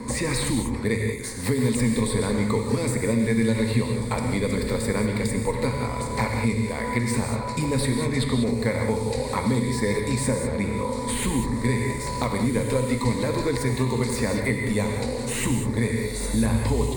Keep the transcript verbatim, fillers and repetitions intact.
Sur Gres. Ven al centro cerámico más grande de la región. Admira nuestras cerámicas importadas, Agenda, Gresat y nacionales como Carabobo, Americer y San Marino. Sur Gres. Avenida Atlántico al lado del centro comercial El Tiago. Sur Gres. La joya